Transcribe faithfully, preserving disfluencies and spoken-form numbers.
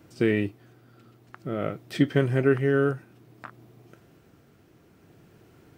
It's a uh, two pin header here.